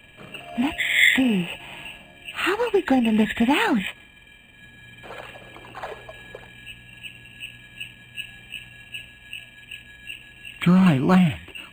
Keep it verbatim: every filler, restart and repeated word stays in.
Let's see. How are we going to lift it out? Dry land.